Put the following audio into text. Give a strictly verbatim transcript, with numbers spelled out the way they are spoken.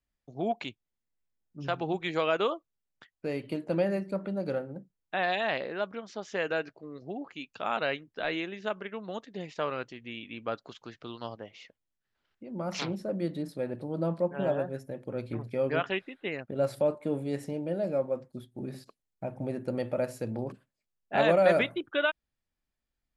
O Hulk. Sabe o Uhum. Hulk o jogador? Sei que ele também é de Campina Grande, né? É, ele abriu uma sociedade com o Hulk, cara, e- aí eles abriram um monte de restaurante de, de bate cuscuz pelo Nordeste. Que massa, eu nem sabia disso, velho. Depois eu vou dar uma procurada, É, ver se tem por aqui, porque eu eu, acredito que tenha. pelas fotos que eu vi, assim, é bem legal o bode cuscuz. A comida também parece ser boa. É, é bem Agora, típica da.